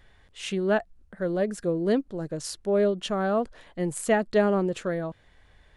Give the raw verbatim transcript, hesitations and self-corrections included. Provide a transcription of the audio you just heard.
She let her legs go limp like a spoiled child and sat down on the trail.